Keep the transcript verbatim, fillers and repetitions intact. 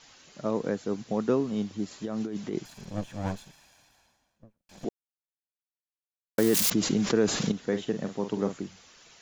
or as a model in his younger days. What inspired his interest in fashion and photography?